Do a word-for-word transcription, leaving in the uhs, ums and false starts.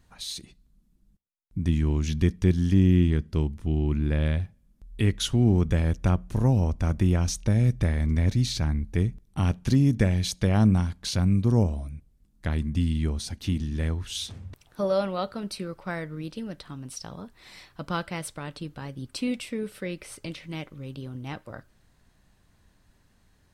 Así. Dius detelieto bulle, exudeta prota diastete nerisante, atrideste anaxandron, cae Dios Achilleus. Hello and welcome to Required Reading with Tom and Stella, a podcast brought to you by the Two True Freaks Internet Radio Network.